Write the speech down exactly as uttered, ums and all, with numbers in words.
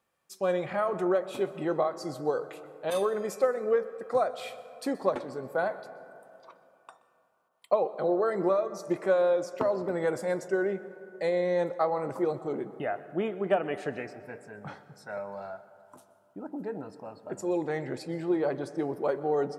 explaining how direct shift gearboxes work. And we're going to be starting with the clutch. Two clutches, in fact. Oh, and we're wearing gloves because Charles is going to get his hands dirty, and I wanted to feel included. Yeah, we, we got to make sure Jason fits in. So uh, you're looking good in those gloves, by the way. It's a little dangerous. Usually I just deal with whiteboards